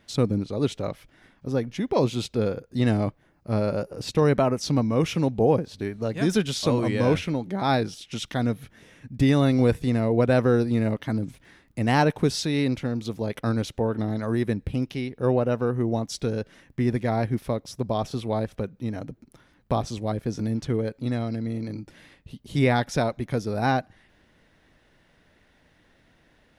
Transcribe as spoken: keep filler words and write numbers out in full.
so than his other stuff. I was like, Jubal is just a, you know, uh, a story about it, some emotional boys, dude. Like, yeah. these are just some oh, emotional yeah. guys just kind of dealing with, you know, whatever, you know, kind of inadequacy in terms of like Ernest Borgnine or even Pinky or whatever, who wants to be the guy who fucks the boss's wife, but, you know, the boss's wife isn't into it, you know what I mean? And he, he acts out because of that.